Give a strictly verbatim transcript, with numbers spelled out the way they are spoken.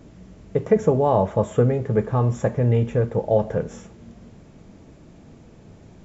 It takes a while for swimming to become second nature to otters.